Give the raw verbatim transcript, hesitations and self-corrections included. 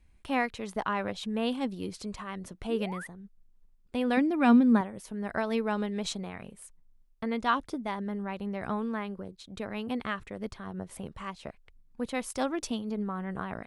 characters the Irish may have used in times of paganism. They learned the Roman letters from the early Roman missionaries and adopted them in writing their own language during and after the time of Saint Patrick, which are still retained in modern Irish.